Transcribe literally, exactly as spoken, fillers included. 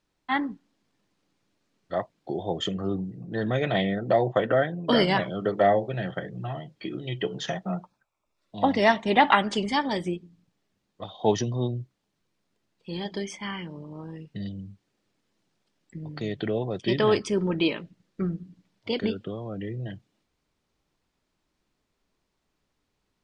Anh. Góc của Hồ Xuân Hương nên mấy cái này đâu phải đoán Ồ thế đoán à? mẹo được đâu, cái này phải nói kiểu như chuẩn xác á. Ờ, Ồ thế à? Thế đáp án chính xác là gì? là Hồ Xuân Hương. Thế là tôi sai rồi. Ừ. Ừ. Ok, tôi đố vào Thế tiếp nè. tôi trừ một điểm. Ừ. Tiếp Ok, đi. tôi đố vào tiếp nè.